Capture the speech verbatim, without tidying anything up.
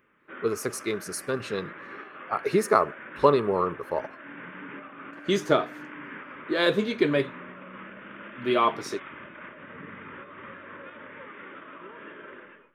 with a six-game suspension, uh, he's got plenty more room to fall. He's tough. Yeah, I think you can make the opposite.